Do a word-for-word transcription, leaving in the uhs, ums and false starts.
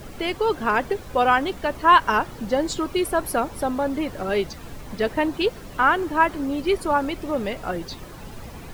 तेको घाट पौराणिक कथा आ जनश्रुति सबसँ सम्बन्धित अछि, जखन कि आन घाट निजी स्वामित्वमे अछि।